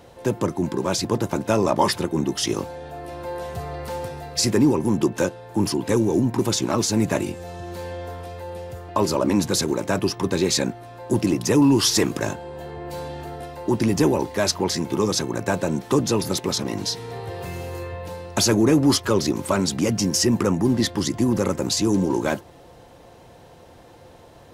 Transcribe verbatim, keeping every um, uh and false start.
per comprovar si pot afectar la vostra conducció. Si teniu algun dubte, consulteu a un professional sanitari. Els elements de seguretat us protegeixen. Utilitzeu-los sempre. Utilitzeu el casc o el cinturó de seguretat en tots els desplaçaments. Assegureu-vos que els infants viatgin sempre amb un dispositiu de retenció homologat